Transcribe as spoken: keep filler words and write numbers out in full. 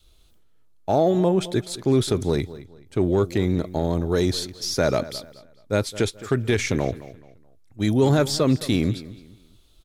almost exclusively to working on race setups. That's just traditional. We will have some teams